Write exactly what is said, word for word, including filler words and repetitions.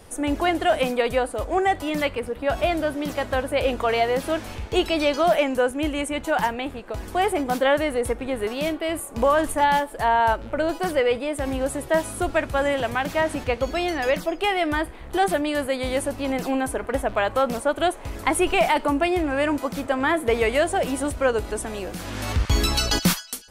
Me encuentro en Yoyoso, una tienda que surgió en dos mil catorce en Corea del Sur y que llegó en dos mil dieciocho a México. Puedes encontrar desde cepillos de dientes, bolsas, uh, productos de belleza, amigos. Está súper padre la marca, así que acompáñenme a ver porque además los amigos de Yoyoso tienen una sorpresa para todos nosotros. Así que acompáñenme a ver un poquito más de Yoyoso y sus productos, amigos.